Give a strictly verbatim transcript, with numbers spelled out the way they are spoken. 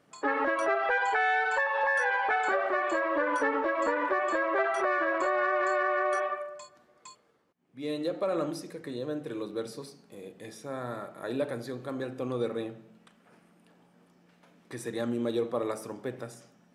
Bien, ya para la música que lleva entre los versos, eh, esa, ahí la canción cambia el tono de re, que sería mi mayor para las trompetas,